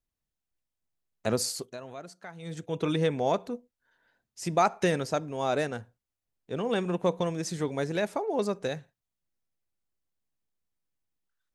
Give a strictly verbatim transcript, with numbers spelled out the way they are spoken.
Era, só- eram vários carrinhos de controle remoto se batendo, sabe, numa arena. Eu não lembro qual é o nome desse jogo, mas ele é famoso até.